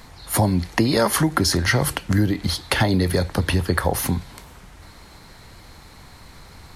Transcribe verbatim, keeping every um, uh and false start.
Von der Fluggesellschaft würde ich keine Wertpapiere kaufen.